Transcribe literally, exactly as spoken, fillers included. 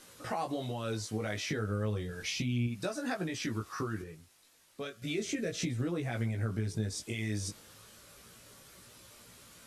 problem was what I shared earlier. She doesn't have an issue recruiting, but the issue that she's really having in her business is